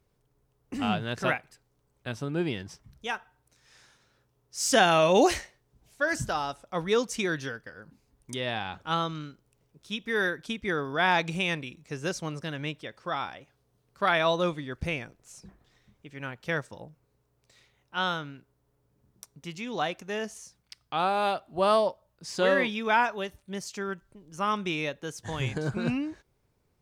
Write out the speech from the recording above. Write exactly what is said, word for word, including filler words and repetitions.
Uh, and that's Correct. How, that's how the movie ends. Yeah. So, first off, a real tearjerker. Yeah. Um, keep your keep your rag handy because this one's gonna make you cry, cry all over your pants if you're not careful. Um, did you like this? Uh, well, so where are you at with Mister Zombie at this point? hmm?